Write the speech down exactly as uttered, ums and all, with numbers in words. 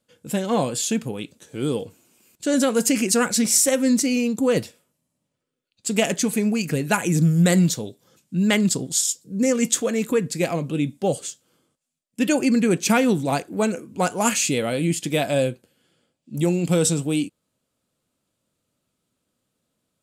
They think, oh, it's Super Week. Cool. Turns out the tickets are actually seventeen quid to get a Chuffing Weekly. That is mental. Mental. Nearly twenty quid to get on a bloody bus. They don't even do a child, like, when, like last year, I used to get a young person's week.